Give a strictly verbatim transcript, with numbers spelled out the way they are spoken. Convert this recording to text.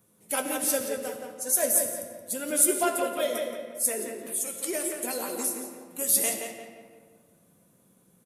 Cabinet du chef d'État, c'est ça ici. Je ne me suis pas trompé. C'est ce qui est dans la liste que j'ai.